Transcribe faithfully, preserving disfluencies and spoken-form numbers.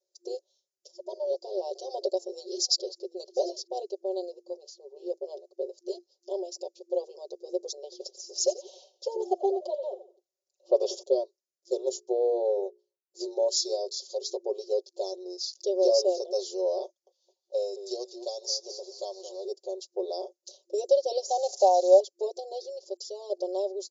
και θα πάνε όλα καλά. Και άμα το καθοδηγήσεις και έχεις και την εκπαίδευση, πάρε και από έναν ειδικό μια συμβουλή, από έναν εκπαιδευτή, άμα έχεις κάποιο πρόβλημα το οποίο δεν μπορείς να διαχειριστείς εσύ, και όλα θα πάνε καλά. Φανταστικά. Θέλω να σου πω δημόσια ότι σε ευχαριστώ πολύ για ό,τι κάνεις, για όλα αυτά τα ζώα ε, και ό,τι κάνεις για τα δικά μου ζώα, γιατί κάνεις πολλά. Παιδιά, τώρα το λέω σαν νεκτάριος που όταν έγινε η φωτιά τον Αύγουστο